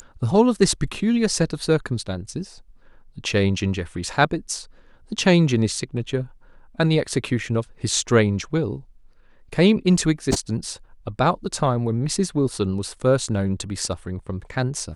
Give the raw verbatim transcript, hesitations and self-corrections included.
The whole of this peculiar set of circumstances, the change in Geoffrey's habits, the change in his signature, and the execution of his strange will, came into existence about the time when Missus Wilson was first known to be suffering from cancer.